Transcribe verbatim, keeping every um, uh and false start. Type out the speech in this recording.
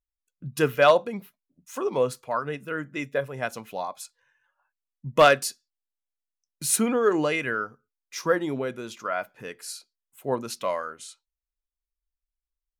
developing for the most part. They they definitely had some flops, but sooner or later, trading away those draft picks for the Stars